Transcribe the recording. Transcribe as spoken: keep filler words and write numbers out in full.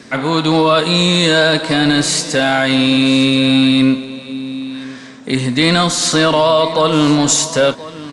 نعبد وإياك نستعين اهدنا الصراط المستقيم